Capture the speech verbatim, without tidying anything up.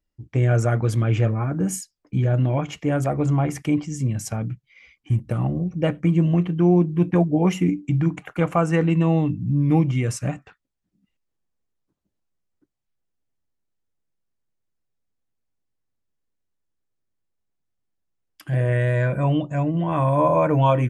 tem as águas mais geladas e a norte tem as águas mais quentezinhas, sabe? Então, depende muito do, do teu gosto e e do que tu quer fazer ali no, no dia, certo? É, é, um, é uma hora, uma hora e